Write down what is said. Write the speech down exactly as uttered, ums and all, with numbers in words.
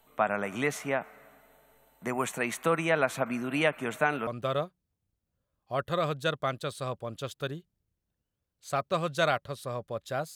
para la Iglesia, de vuestra historia, la sabiduría que os dan los... पंद्रह, अठारह हजार पाँच सौ पचहत्तर, सात हजार आठ सौ पचास,